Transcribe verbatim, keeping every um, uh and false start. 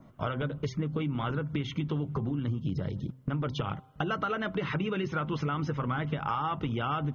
और अगर इसने कोई माजरत पेश की तो वो कबूल नहीं की जाएगी। नंबर चार, अल्लाह ताला ने अपने हबीब अलैहिस्सलातु वस्सलाम से फरमाया कि आप याद